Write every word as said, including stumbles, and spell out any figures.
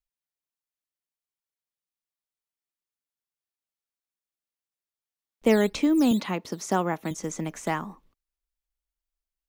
There are two main types of cell references in Excel.